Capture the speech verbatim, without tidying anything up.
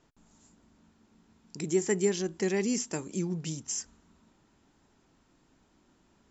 где содержат террористов и убийц